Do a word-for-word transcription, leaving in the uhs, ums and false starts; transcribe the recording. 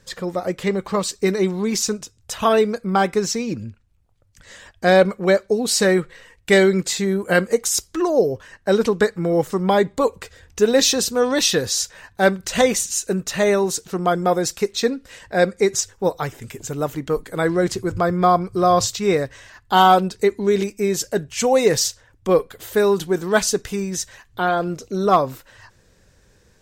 article that I came across in a recent Time magazine. Um, we're also going to um, explore a little bit more from my book, Delicious Mauritius, um, Tastes and Tales from My Mother's Kitchen. Um, it's, well, I think it's a lovely book, and I wrote it with my mum last year, and it really is a joyous book filled with recipes and love.